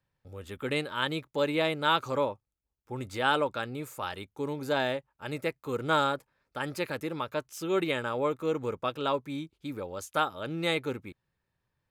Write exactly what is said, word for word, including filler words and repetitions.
म्हजेकडेन आनीक पर्याय ना खरो, पूण ज्या लोकांनी फारीक करूंक जाय आनी ते करनात, तांचेखातीर म्हाका चड येणावळ कर भरपाक लावपी ही वेवस्था अन्याय करपी.